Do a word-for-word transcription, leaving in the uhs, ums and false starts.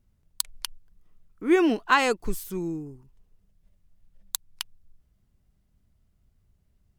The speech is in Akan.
Wimu ayɛ kusuu.